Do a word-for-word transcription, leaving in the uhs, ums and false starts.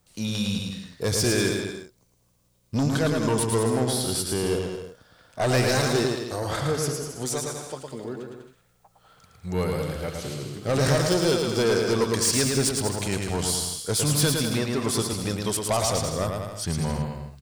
y este, nunca nos podemos este, alegar de... Oh, was that a fucking word? Bueno, alejarse, alejarse de, de, de lo que sientes porque pues es un sentimiento y los sentimientos pasan, ¿verdad? Sí, no.